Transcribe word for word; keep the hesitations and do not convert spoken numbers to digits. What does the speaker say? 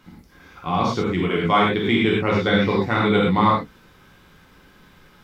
Asked if he would invite defeated presidential candidate Mark